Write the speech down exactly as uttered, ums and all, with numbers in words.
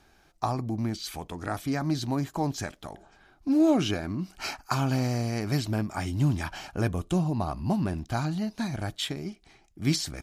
Albumy s fotografiami z mojich koncertov. Môžem, ale vezmem aj ňuňa, lebo toho mám momentálne najradšej. Vysvetlím.